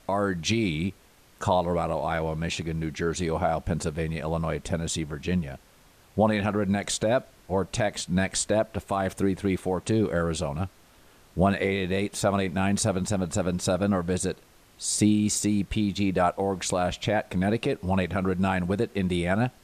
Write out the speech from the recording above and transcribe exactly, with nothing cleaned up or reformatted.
R G, Colorado, Iowa, Michigan, New Jersey, Ohio, Pennsylvania, Illinois, Tennessee, Virginia. one eight hundred next step or text next step to five three three four two, Arizona. one eight eight eight, seven eight nine, seven seven seven seven or visit c c p g dot org slash chat, Connecticut. one eight hundred nine with it, Indiana.